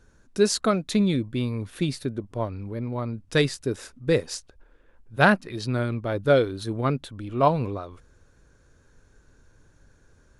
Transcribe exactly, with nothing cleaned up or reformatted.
discontinue being feasted upon when one tasteth best. That is known by those who want to be long loved.